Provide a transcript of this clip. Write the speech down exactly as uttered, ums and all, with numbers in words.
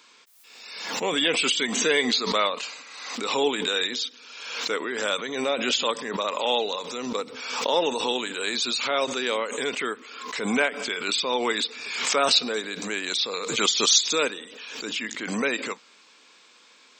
One of the interesting things about the holy days that we're having, and not just talking about all of them, but all of the holy days, is how they are interconnected. It's always fascinated me. It's a, just a study that you can make of